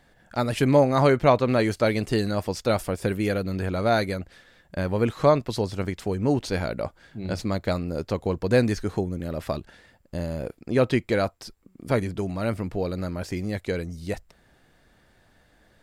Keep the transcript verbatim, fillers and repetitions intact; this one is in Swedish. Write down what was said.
Annars för många har ju pratat om det här, just Argentina har fått straffar serverade under hela vägen. Det var väl skönt på så sätt att de fick två emot sig här då. Mm. Så man kan ta koll på den diskussionen i alla fall. Jag tycker att faktiskt domaren från Polen, när Marciniak, gör en jätte